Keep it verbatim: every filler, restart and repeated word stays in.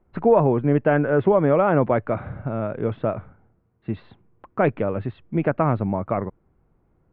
Se kuohuus, nimittäin Suomi oli ainoa paikka, jossa siis kaikkialla, siis mikä tahansa maa karko.